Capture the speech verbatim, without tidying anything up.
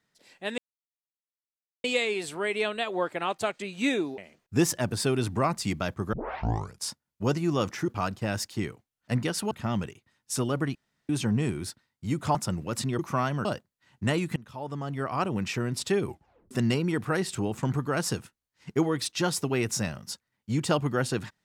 and the A's Radio Network, and I'll talk to you. This episode is brought to you by Progressive. Whether you love true podcast Q, and guess what? Comedy, celebrity news or news, you call it on what's in your crime or what. Now you can call them on your auto insurance too. The Name Your Price tool from Progressive. It works just the way it sounds. You tell Progressive